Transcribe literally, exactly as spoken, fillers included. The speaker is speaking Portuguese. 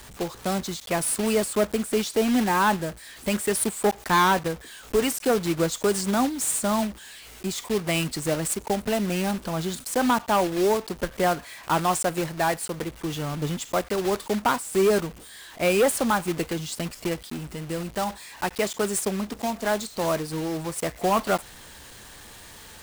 importante de que a sua e a sua tem que ser exterminada, tem que ser sufocada. Por isso que eu digo, as coisas não são excludentes, elas se complementam. A gente não precisa matar o outro para ter a, a nossa verdade sobrepujando. A gente pode ter o outro como parceiro. É essa uma vida que a gente tem que ter aqui, entendeu? Então, aqui as coisas são muito contraditórias. Ou você é contra